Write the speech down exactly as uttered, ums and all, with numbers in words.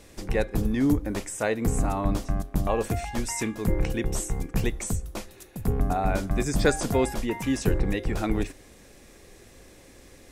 Get a new and exciting sound out of a few simple clips and clicks. Uh, this is just supposed to be a teaser to make you hungry.